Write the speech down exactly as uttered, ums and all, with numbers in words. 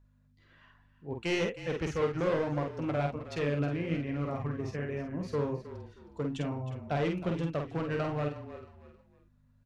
ఒకే ఎపిసోడ్లో మొత్తం ర్యాపప్ చేయాలని నేను రాహుల్ డిసైడ్ అయ్యాము. సో కొంచెం టైం కొంచెం తక్కువ ఉండడం వల్ల